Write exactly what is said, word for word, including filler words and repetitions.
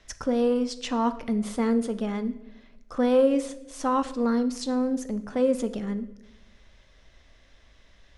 clays, chalk, and sands again, clays, soft limestones, and clays again.